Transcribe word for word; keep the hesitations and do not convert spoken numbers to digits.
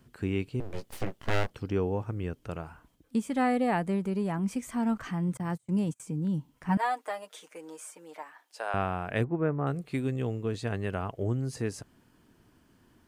그에게 미칠까 두려워함이었더라. 이스라엘의 아들들이 양식 사러 간 자 중에 있으니 가나안 땅에 기근이 있음이라. 자, 애굽에만 기근이 온 것이 아니라 온 세상